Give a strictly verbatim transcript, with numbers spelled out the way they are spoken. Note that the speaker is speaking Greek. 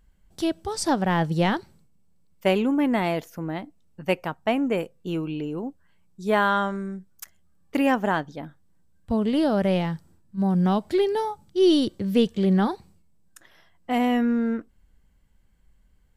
Και πόσα βράδια? Θέλουμε να έρθουμε δεκαπέντε Ιουλίου για τρία βράδια. Πολύ ωραία. Μονόκλινο ή δίκλινο? Ε,